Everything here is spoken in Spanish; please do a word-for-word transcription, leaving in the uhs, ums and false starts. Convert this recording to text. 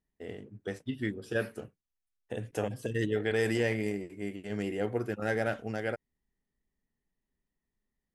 eh, específico, ¿cierto? Entonces yo creería que, que- que me iría por tener una cara, una cara